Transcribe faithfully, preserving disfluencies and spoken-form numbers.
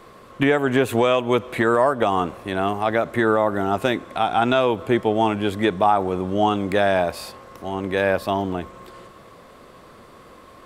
Do you ever just weld with pure argon? You know, I got pure argon. I think, I, I know people want to just get by with one gas, one gas only.